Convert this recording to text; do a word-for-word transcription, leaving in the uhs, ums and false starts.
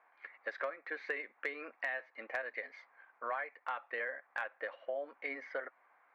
It's going to say Bing Ads Intelligence right up there at the home insert.